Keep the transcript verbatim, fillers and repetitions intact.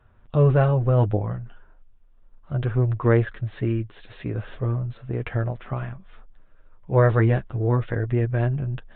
O thou well-born, unto whom grace concedes to see the thrones of the eternal triumph, or ever yet the warfare be abandoned,